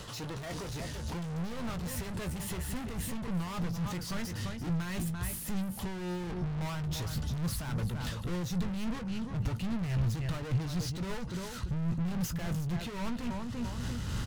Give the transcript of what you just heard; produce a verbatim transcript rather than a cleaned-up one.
tido recorde com mil novecentas e sessenta e cinco novas infecções e mais cinco mortes no sábado. Hoje, domingo, um pouquinho menos. Vitória registrou menos casos do que ontem.